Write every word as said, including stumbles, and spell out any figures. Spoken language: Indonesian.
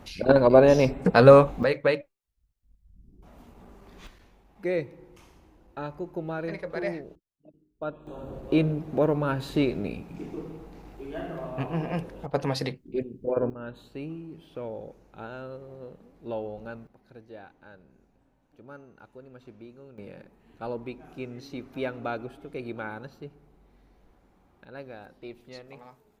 Nah, kabarnya nih. Halo, baik-baik. Oke, aku kemarin Ini kabarnya. tuh dapat informasi nih. Mm-mm-mm. Apa tuh Mas Dik? Informasi soal lowongan pekerjaan. Cuman aku ini masih bingung nih ya. Kalau bikin C V yang bagus tuh kayak gimana sih? Ada nggak tipsnya nih? Sekolah.